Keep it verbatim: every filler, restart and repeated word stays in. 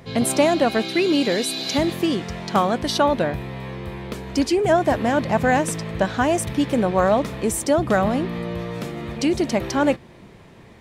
and stand over three meters, ten feet, tall at the shoulder. Did you know that Mount Everest, the highest peak in the world, is still growing? Due to tectonic